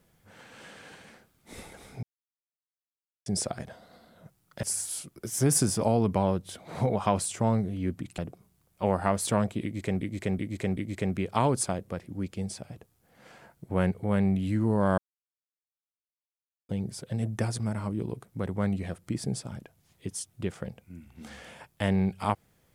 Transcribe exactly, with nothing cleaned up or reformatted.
inside. It's, this is all about how strong you become, or how strong you, you can be. You can be. You can be. You can be outside, but weak inside. When when you are things, and it doesn't matter how you look, but when you have peace inside, it's different. Mm-hmm. And